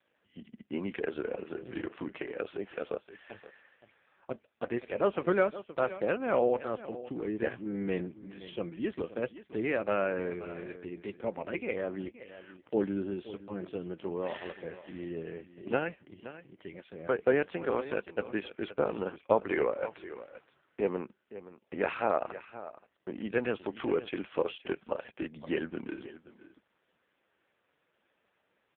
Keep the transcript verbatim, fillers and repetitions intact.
i, inde i klasseværelset. Det er jo fuld kaos, ikke? Altså, og, og det skal der selvfølgelig også. Der skal være orden og struktur i det, men som vi har slået fast, det er der, det, det kommer der ikke af, at vi bruger lydighedsorienterede metoder og holder fast i, i, nej, i, i ting og sager. Og, og jeg tænker også, at, at hvis, hvis børnene oplever, at jamen, jamen, jeg har, jeg har i den her struktur til for at støtte mig, det er et hjælpemiddel.